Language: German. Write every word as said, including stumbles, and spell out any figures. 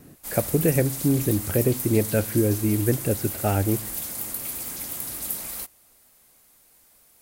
Kaputte Hemden sind prädestiniert dafür, sie im Winter zu tragen.